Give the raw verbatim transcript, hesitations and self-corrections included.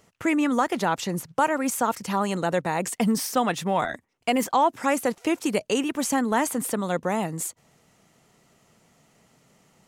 premium luggage options, buttery soft Italian leather bags, and so much more. And is all priced at fifty to eighty percent less than similar brands.